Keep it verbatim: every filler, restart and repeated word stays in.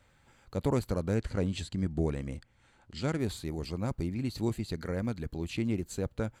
который страдает хроническими болями. Джарвис и его жена появились в офисе Грэма для получения рецепта